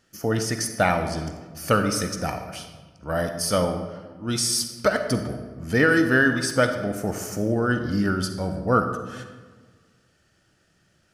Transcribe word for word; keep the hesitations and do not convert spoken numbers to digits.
forty-six thousand thirty-six dollars, right? So respectable, very, very respectable for four years of work.